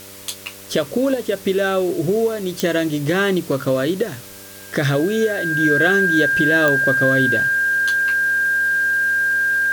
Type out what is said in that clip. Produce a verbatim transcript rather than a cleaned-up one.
Chakula cha pilau huwa ni cha rangi gani kwa kawaida? Kahawia ndiyo rangi ya pilau kwa kawaida.